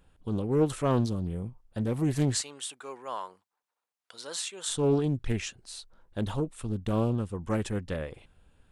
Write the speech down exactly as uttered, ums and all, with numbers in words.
When the world frowns on you, and everything seems to go wrong, possess your soul in patience, and hope for the dawn of a brighter day.